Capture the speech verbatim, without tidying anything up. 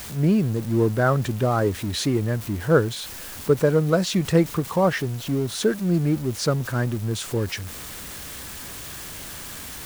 mean that you are bound to die if you see an empty hearse, but that unless you take precautions you will certainly meet with some kind of misfortune.